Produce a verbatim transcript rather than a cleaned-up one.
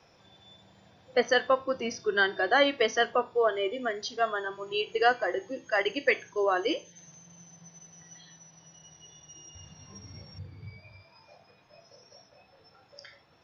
పెసరపప్పు తీసుకున్నాను కదా, ఈ పెసరపప్పు అనేది మంచిగా మనము నీట్గా కడిగి కడిగి పెట్టుకోవాలి.